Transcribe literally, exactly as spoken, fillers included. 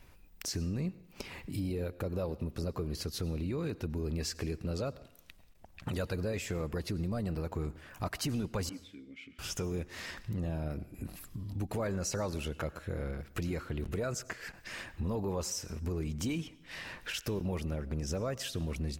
ценны. И когда вот мы познакомились с отцом Ильей, это было несколько лет назад, я тогда еще обратил внимание на такую активную позицию вашу, что вы э, буквально сразу же, как э, приехали в Брянск, много у вас было идей, что можно организовать, что можно